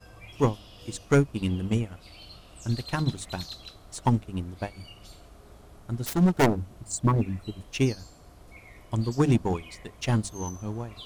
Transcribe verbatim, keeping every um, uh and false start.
Grog is croaking in the mirror, and the canvasback is honking in the bay, and the summer girl is smiling full of cheer on the willy boys that chance along her way.